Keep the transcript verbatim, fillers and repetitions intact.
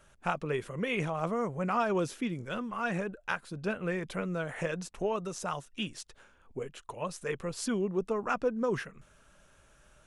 Happily for me, however, when I was feeding them, I had accidentally turned their heads toward the southeast, which course they pursued with a rapid motion.